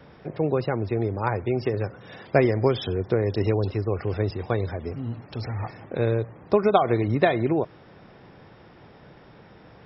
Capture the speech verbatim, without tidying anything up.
中国项目经理马海兵先生在演播室对这些问题做出分析。欢迎海兵。嗯，主持人好。呃，都知道这个“一带一路”。